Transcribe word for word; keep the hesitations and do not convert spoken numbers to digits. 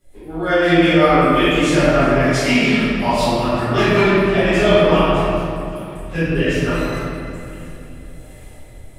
We're ready to go on fifty-seven hundred X T, also one for liquid, and it's over one to this number.